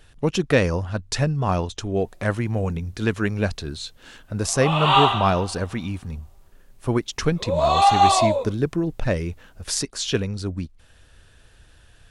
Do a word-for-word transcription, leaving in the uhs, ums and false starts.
Roger Gale had ten miles to walk every morning delivering letters, and the same number of miles every evening, for which twenty miles he received the liberal pay of six shillings a week.